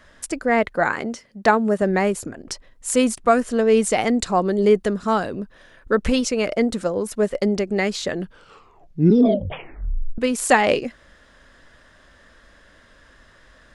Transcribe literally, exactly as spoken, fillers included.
Mister Gradgrind, dumb with amazement, seized both Louisa and Tom and led them home, repeating at intervals with indignation, "Be say."